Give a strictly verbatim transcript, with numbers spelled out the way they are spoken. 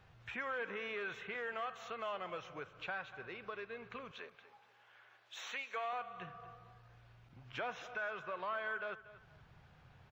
Purity is here not synonymous with chastity, but it includes it. See God just as the liar does